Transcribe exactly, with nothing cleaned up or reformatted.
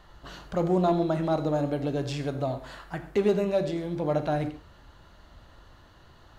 ప్రభునామ మహిమార్థమైన బిడ్డలుగా జీవిద్దాం. అట్టి విధంగా జీవింపబడటానికి